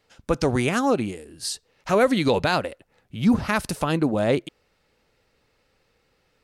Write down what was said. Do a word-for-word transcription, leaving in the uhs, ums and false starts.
But the reality is, however you go about it, you have to find a way